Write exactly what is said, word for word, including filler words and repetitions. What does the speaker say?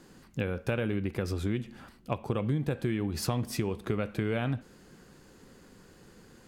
terelődik ez az ügy, akkor a büntetőjogi szankciót követően